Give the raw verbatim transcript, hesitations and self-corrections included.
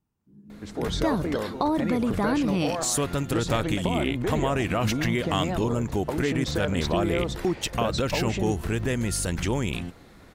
दर्द और बलिदान है। स्वतंत्रता के लिए हमारे राष्ट्रीय आंदोलन को प्रेरित करने वाले उच्च आदर्शों को हृदय में संजोएं।